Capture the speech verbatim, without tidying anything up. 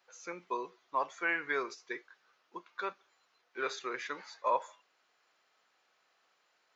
A simple, not very realistic, woodcut illustrations of